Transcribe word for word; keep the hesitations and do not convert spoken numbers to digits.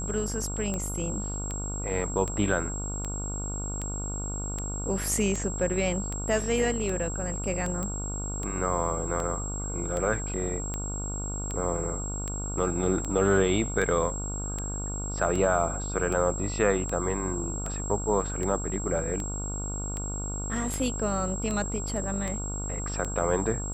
Bruce Springsteen. Eh, Bob Dylan. Uf, sí, súper bien. ¿Te has leído el libro con el que ganó? No, no, no. La verdad es que no, no, no, no, no lo leí, pero sabía sobre la noticia y también hace poco salió una película de él. Ah, sí, con Timothée Chalamet. Exactamente.